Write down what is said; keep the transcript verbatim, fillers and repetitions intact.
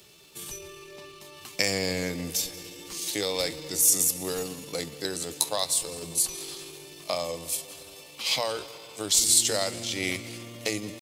and feel like this is where like there's a crossroads of heart versus strategy, and